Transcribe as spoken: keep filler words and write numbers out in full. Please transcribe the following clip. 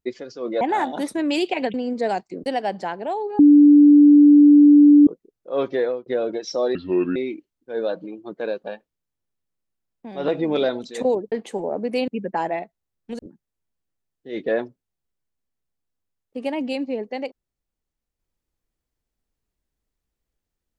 फिर से हो गया है ना, तो इसमें मेरी क्या गलती? नींद जगाती हूँ, मुझे लगा जाग रहा होगा। Okay okay okay sorry sorry कोई बात नहीं, होता रहता है। मजा क्यों बोला है मुझे? छोड़ चल छोड़, अभी देर नहीं बता रहा है मुझे। ठीक है ठीक है ना, गेम खेलते हैं।